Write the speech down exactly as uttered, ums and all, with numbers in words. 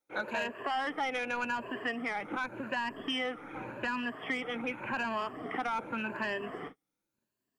Okay. And as far as I know, no one else is in here. I talked to Zach. He is down the street, and he's cut off, cut off from the pen.